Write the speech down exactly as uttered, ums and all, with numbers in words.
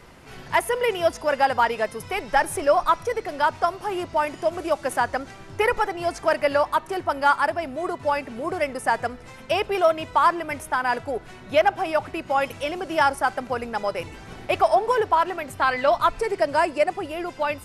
Assembly నియోజకవర్గాల వారీగా చూస్తే దర్శిలో అత్యధికంగా తొంభై పాయింట్ తొమ్మిది ఒక్క శాతం, తిరుపతి నియోజకవర్గంలో అత్యల్పంగా అరవై మూడు పాయింట్ మూడు రెండు శాతం, ఏపీలోని పార్లమెంట్ స్థానాలకు ఎనభై ఒకటి పాయింట్ ఎనిమిది ఆరు శాతం పోలింగ్ నమోదైంది. ఇక ఒంగోలు పార్లమెంట్ స్థానంలో అత్యధికంగా ఎనభై ఏడు పాయింట్